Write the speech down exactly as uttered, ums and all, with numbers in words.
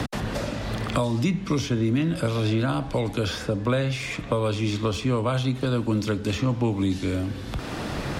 El dit procediment es regirà pel que estableix la legislació bàsica de contractació pública.